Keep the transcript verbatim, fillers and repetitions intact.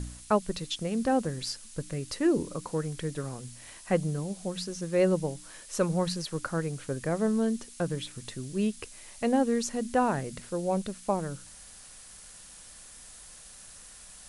Alpatich named others, but they too, according to Dron, had no horses available. Some horses were carting for the government, others were too weak, and others had died for want of fodder.